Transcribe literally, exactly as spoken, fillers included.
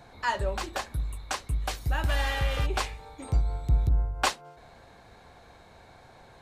Adon kita. Bye bye.